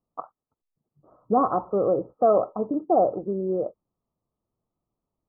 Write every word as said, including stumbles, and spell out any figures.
Yeah, absolutely. So I think that we